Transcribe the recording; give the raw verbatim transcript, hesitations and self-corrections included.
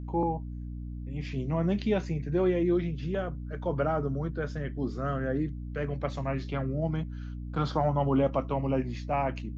ficou, enfim, não é nem que assim, entendeu? E aí hoje em dia é cobrado muito essa inclusão, e aí pega um personagem que é um homem, transforma numa mulher para ter uma mulher de destaque,